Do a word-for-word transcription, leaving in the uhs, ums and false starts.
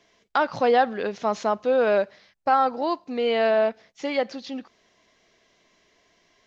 incroyable. Enfin, c'est un peu, euh, pas un groupe, mais euh, tu sais, il y a toute une